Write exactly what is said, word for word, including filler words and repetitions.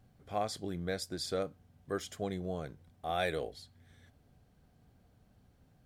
possibly mess this up. Verse twenty-one, idols.